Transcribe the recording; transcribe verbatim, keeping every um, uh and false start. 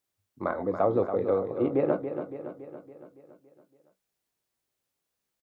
Mảng về giáo dục vậy rồi ít biết lắm.